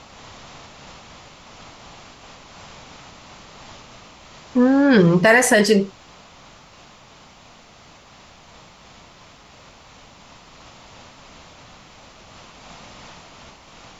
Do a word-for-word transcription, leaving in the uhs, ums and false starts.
Hum, interessante.